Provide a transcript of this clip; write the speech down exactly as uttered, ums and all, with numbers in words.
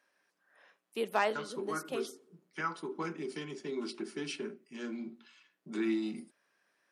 The advisors counsel, in this case... Was, counsel, what, if anything, was deficient in the